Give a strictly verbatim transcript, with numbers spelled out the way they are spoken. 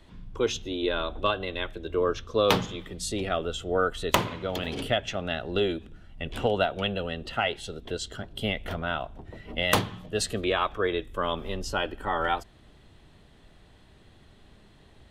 push the uh, button in after the door is closed, you can see how this works. It's going to go in and catch on that loop and pull that window in tight so that this can't come out. And this can be operated from inside the car or out.